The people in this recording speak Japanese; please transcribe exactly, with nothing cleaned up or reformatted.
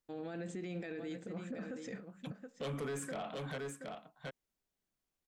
マルチリンガルでいいと思いますよ。本当ですか？本当ですか？